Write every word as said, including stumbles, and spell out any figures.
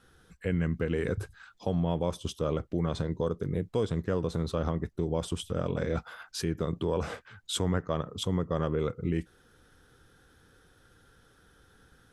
ennen peliä, että hommaa vastustajalle punaisen kortin, niin toisen keltaisen sai hankittua vastustajalle, ja siitä on tuolla somekan- somekanavilla liikkeellä